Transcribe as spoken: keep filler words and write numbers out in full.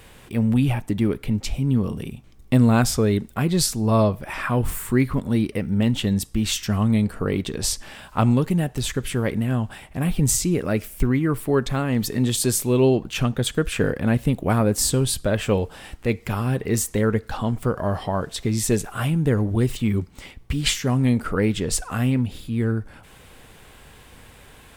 and we have to do it continually. And lastly, I just love how frequently it mentions be strong and courageous. I'm looking at the scripture right now and I can see it like three or four times in just this little chunk of scripture. And I think, wow, that's so special that God is there to comfort our hearts, because he says, I am there with you. Be strong and courageous. I am here